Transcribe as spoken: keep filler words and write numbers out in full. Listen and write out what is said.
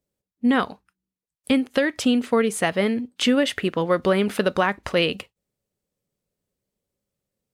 No. In thirteen forty-seven, Jewish people were blamed for the Black Plague.